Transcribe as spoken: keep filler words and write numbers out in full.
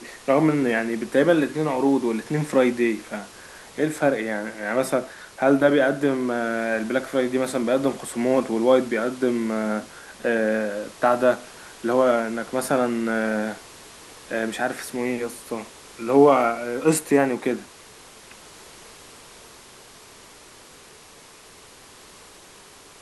رغم ان يعني تقريبا الاتنين عروض والاتنين فرايداي، ف ايه الفرق يعني؟ يعني مثلا هل ده بيقدم آه، البلاك فرايداي مثلا بيقدم خصومات، والوايت بيقدم آه، آه، بتاع ده اللي هو انك مثلا آه، آه، مش عارف اسمه ايه يا اسطى، اللي هو آه، قسط يعني وكده.